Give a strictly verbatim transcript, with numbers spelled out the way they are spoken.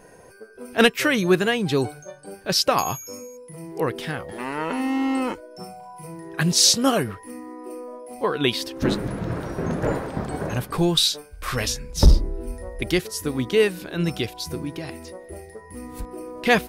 And a tree with an angel, a star, or a cow. And snow, or at least drizzle. And of course, presents. The gifts that we give and the gifts that we get. Careful.